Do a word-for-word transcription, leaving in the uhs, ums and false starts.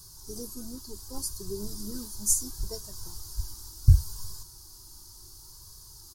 Il évolue au poste de milieu offensif ou d'attaquant.